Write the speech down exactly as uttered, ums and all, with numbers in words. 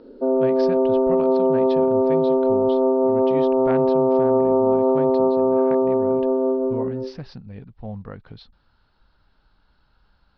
I accept as products of nature and things of course a reduced bantam family of my acquaintance in the Hackney Road who are incessantly at the pawnbrokers.